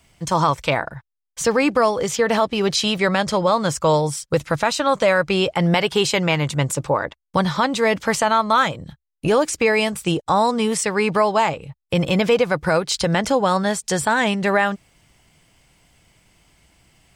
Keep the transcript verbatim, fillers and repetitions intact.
mental health care. Cerebral is here to help you achieve your mental wellness goals with professional therapy and medication management support. one hundred percent online. You'll experience the all-new Cerebral Way, an innovative approach to mental wellness designed around